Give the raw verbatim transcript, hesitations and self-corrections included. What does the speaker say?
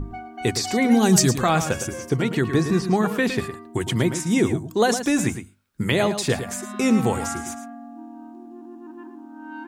It streamlines your processes to make your business more efficient, which makes you less busy. Mail checks, invoices.